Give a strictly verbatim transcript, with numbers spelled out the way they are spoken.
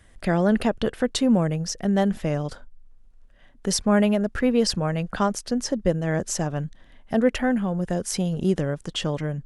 Carolyn kept it for two mornings and then failed. This morning and the previous morning Constance had been there at seven, and returned home without seeing either of the children,